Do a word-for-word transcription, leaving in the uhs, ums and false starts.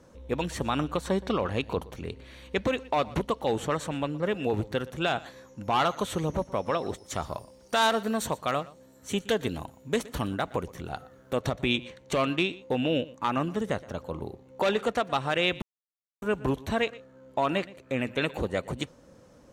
ଏବଂ ସେମାନଙ୍କ ସହିତ ଲଢ଼ାଇ କରୁଥିଲେ। ଏପରି ଅଦ୍ଭୁତ କୌଶଳ ସମ୍ବନ୍ଧରେ ମୋ ଭିତରେ ଥିଲା ବାଳକ ସୁଲଭ ପ୍ରବଳ ଉତ୍ସାହ। ତାର ଦିନ ସକାଳ, ଶୀତ ଦିନ, ବେଶ ଥଣ୍ଡା ପଡ଼ିଥିଲା। ତଥାପି ଚଣ୍ଡୀ ଓ ମୁଁ ଆନନ୍ଦରେ ଯାତ୍ରା କଲୁ। କଲିକତା ବାହାରେ ବୃଥାରେ ଅନେକ ଏଣେତେଣେ ଖୋଜାଖୋଜି